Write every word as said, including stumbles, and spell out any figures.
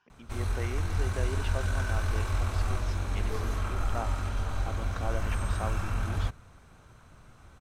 envia pra eles, aí daí eles fazem uma análise, é como se eles enviam pra a bancada responsável do curso